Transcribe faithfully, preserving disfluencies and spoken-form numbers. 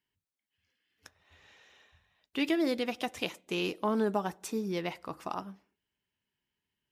Du är gravid i vecka trettio och har nu bara tio veckor kvar.